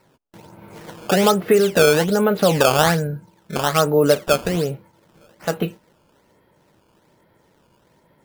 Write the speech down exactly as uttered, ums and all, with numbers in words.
Kung mag-filter, huwag naman sobrahan. Nakakagulat kasi eh. Sa tik